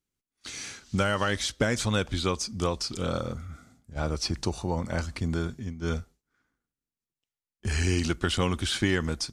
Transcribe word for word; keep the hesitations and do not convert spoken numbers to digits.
Nou ja, waar ik spijt van heb is dat, dat uh, ja, dat zit toch gewoon eigenlijk in de, in de hele persoonlijke sfeer met,